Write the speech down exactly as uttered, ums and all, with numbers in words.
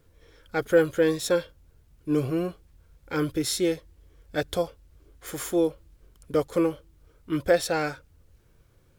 aprɛmprɛnsa, nuhu, ampesie, ɛtɔ, fufuo, dɔkono, mpɛsaa.